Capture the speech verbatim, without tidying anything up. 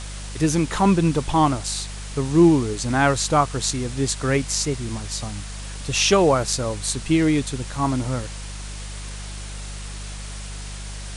It is incumbent upon us, the rulers and aristocracy of this great city, my son, to show ourselves superior to the common herd.